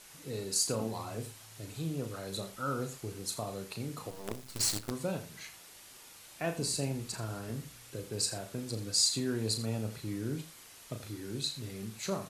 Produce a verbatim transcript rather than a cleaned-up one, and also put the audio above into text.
is still alive, and he arrives on Earth with his father King Coral to seek revenge. At the same time that this happens, a mysterious man appears, appears named Trump.